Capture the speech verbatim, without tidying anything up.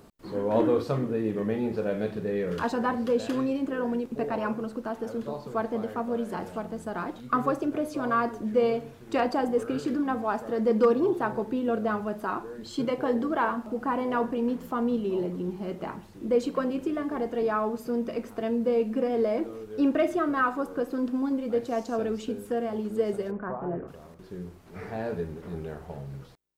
So, although some of the Romanians that I met today are... Așadar, deși unii dintre românii pe care i-am cunoscut astăzi sunt foarte defavorizați, foarte săraci, am fost impresionat de ceea ce ați descris și dumneavoastră, de dorința copiilor de a învăța și de căldura cu care ne-au primit familiile din Hetea. Deși condițiile în care trăiau sunt extrem de grele, impresia mea a fost că sunt mândri de ceea ce au reușit să realizeze în casele lor.